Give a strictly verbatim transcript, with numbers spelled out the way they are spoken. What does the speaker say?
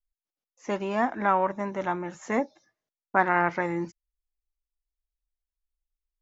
Sería la Orden de la Merced para la Redención.